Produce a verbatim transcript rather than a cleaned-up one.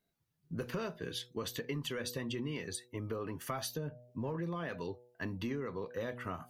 The purpose was to interest engineers in building faster, more reliable and durable aircraft.